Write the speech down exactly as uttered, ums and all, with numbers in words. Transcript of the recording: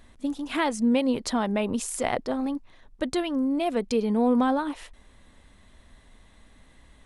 Thinking has many a time made me sad, darling, but doing never did in all my life.